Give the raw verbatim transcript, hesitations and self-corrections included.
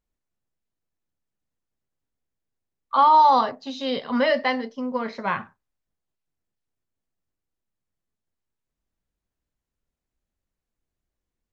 哦，就是我没有单独听过是吧？